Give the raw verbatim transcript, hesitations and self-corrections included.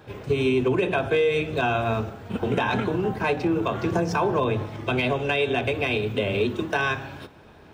Thì Rủ Rê Cà Phê uh, cũng đã cúng khai trương vào trước tháng sáu rồi, và ngày hôm nay là cái ngày để chúng ta